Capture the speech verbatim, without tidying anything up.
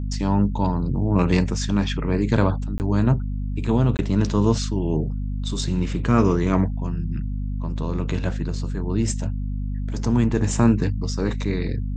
con una orientación ayurvédica era bastante buena y que bueno, que tiene todo su, su significado, digamos, con, con todo lo que es la filosofía budista. Pero está muy interesante, vos sabés que